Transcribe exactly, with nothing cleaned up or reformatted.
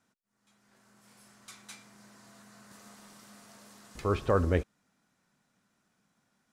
First started making